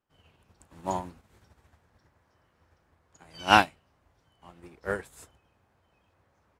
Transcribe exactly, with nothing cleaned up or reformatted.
among I and I on the earth.